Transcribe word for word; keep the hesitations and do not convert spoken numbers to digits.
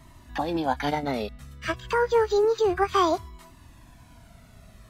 と意味わからない。初登場時にじゅうごさい。